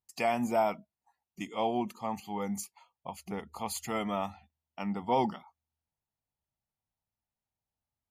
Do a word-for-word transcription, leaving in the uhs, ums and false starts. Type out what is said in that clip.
stands out the old confluence of the Kostroma and the Volga.